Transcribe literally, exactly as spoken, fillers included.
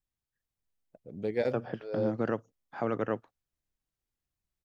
طب بجد. حلو، انا هجربه، هحاول اجربه.